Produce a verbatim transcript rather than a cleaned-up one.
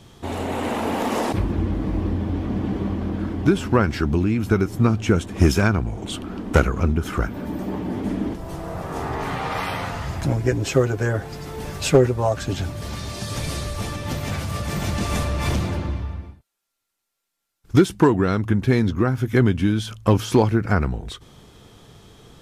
This rancher believes that it's not just his animals that are under threat. We're getting short of air, short of oxygen. This program contains graphic images of slaughtered animals.